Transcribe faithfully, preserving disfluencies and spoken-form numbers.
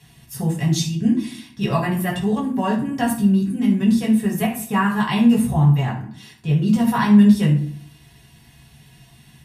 Hof entschieden. Die Organisatoren wollten, dass die Mieten in München für sechs Jahre eingefroren werden. Der Mieterverein München